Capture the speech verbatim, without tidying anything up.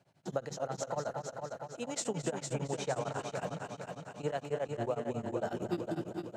sebagai seorang scholar, ini sudah dimusyawarahkan kira-kira dua minggu lalu.